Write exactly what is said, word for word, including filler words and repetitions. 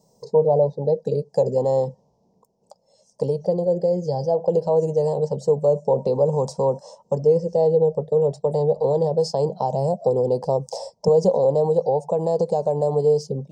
Export वाला option पे click कर देना है। क्लिक करने के बाद गाइस यहाँ से आपको लिखा हुआ दिख जाएगा यहाँ पे सबसे ऊपर पोर्टेबल हॉटस्पॉट, और देख सकते हैं जो मेरा पोर्टेबल हॉटस्पॉट है यहाँ पे ऑन, यहाँ पे साइन आ रहा है ऑन होने का। तो वैसे ऑन है, मुझे ऑफ करना है तो क्या करना है, मुझे सिंपली